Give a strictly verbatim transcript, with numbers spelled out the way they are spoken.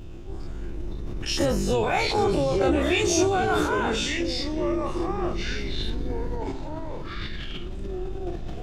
כשזועק אותו אתה מבין שהוא הנחש.